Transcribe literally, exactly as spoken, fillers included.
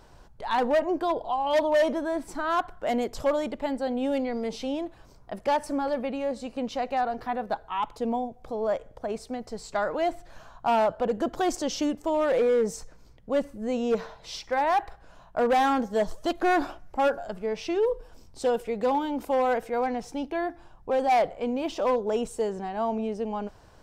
I wouldn't go all the way to the top, and it totally depends on you and your machine. I've got some other videos you can check out on kind of the optimal pla placement to start with. Uh, but a good place to shoot for is with the strap around the thicker part of your shoe. So if you're going for, if you're wearing a sneaker, where that initial lace is, and I know I'm using one